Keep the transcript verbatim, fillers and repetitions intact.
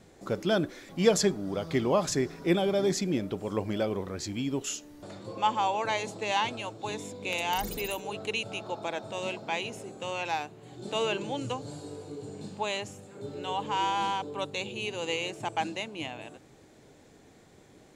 Catlán, y asegura que lo hace en agradecimiento por los milagros recibidos. Más ahora este año, pues, que ha sido muy crítico para todo el país y toda la, todo el mundo, pues nos ha protegido de esa pandemia, ¿verdad?